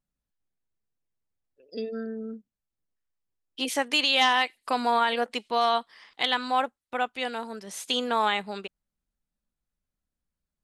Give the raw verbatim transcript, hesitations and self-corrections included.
Mm, Quizás diría como algo tipo, el amor propio no es un destino, es un